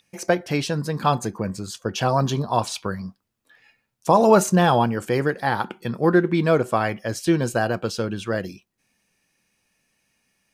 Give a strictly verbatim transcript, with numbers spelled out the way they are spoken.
expectations and consequences for challenging offspring. Follow us now on your favorite app in order to be notified as soon as that episode is ready.